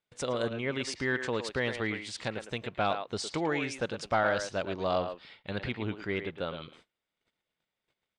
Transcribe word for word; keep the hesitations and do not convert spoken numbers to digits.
It's a, a nearly spiritual experience where you just kind of think about the stories that inspire us, that we love, and the people who created them.